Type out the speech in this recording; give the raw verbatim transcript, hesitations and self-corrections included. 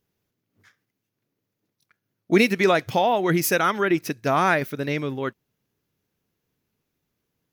We need to be like Paul, where he said, I'm ready to die for the name of the Lord.